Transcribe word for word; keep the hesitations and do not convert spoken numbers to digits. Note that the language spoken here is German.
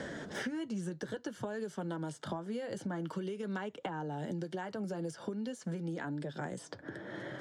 Für diese dritte Folge von Namastrovje ist mein Kollege Mike Erler in Begleitung seines Hundes Winnie angereist.